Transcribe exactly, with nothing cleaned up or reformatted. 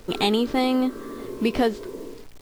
anything because